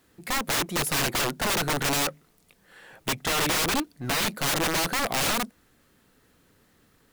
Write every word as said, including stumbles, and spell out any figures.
வைத்தியசாலைகள் தவறுகின்றன. விக்டோரியாவில் நாய் காரணமாக ஆறு